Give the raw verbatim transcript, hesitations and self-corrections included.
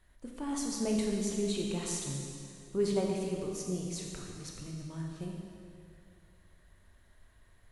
The first was made to Miss Lucia Gaston, who is Lady Theobald's niece, replied Miss Belinda mildly.